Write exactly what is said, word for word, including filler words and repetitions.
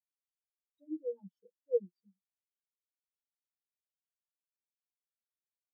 真的要守候一下。